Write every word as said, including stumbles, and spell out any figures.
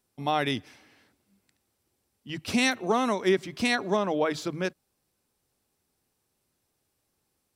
Almighty. You can't run, if you can't run away, submit.